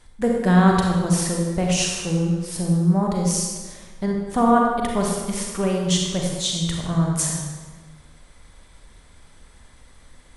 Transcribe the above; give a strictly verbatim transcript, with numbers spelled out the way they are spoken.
The garter was so bashful, so modest, and thought it was a strange question to answer.